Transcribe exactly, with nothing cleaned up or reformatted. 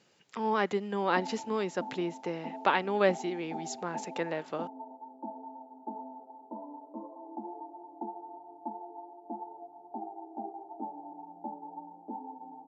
Oh, I didn't know. I just know it's a place there. But I know where is it already, Wisma, second level.